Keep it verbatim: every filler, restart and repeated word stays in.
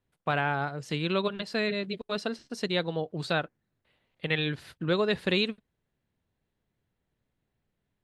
Para seguirlo con ese tipo de salsa sería como usar en el, luego de freír